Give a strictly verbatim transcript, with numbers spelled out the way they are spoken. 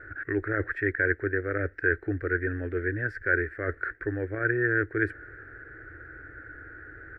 lucra cu cei care cu adevărat cumpără vin moldovenesc, care fac promovare